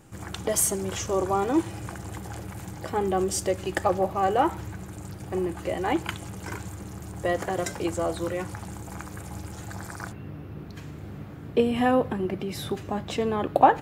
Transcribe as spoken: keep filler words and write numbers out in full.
ደስ የሚል ሾርባ ነው ከአንድ አምስት ደቂቃ በኋላ እንገናኝ በጠረጴዛ ዙሪያ ይሄው እንግዲህ ሱፓችን አልቋል